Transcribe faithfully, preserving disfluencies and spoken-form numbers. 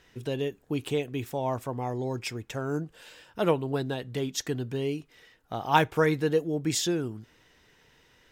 that it we can't be far from our Lord's return. I don't know when that date's going to be. Uh, I pray that it will be soon.